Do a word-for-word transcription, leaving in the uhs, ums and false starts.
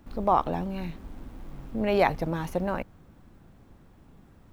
ก็บอกแล้วไงไม่ได้อยากจะมาซะหน่อย